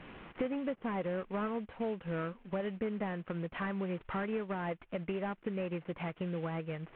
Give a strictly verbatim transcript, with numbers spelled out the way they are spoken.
Sitting beside her, Ronald told her what had been done from the time when his party arrived and beat off the natives attacking the wagons.